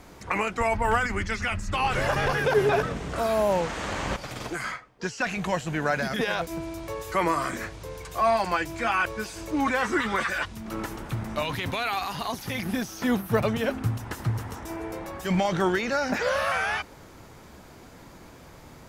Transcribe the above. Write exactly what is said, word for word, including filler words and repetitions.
I'm gonna throw up already. We just got started. Oh. The second course will be right after. Yeah. Come on. Oh my God, there's food everywhere. Okay, but I'll, I'll take this soup from you. Your margarita?